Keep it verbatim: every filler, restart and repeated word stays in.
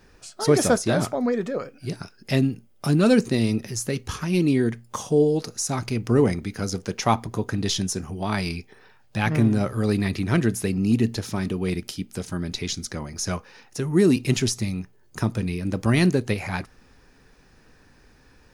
Soy I guess sauce, that's, yeah. that's one way to do it. Yeah. And another thing is they pioneered cold sake brewing because of the tropical conditions in Hawaii. Back mm. in the early nineteen hundreds, they needed to find a way to keep the fermentations going. So it's a really interesting company. And the brand that they had